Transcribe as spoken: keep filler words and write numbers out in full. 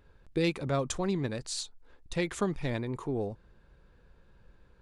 Bake about twenty minutes. Take from pan and cool.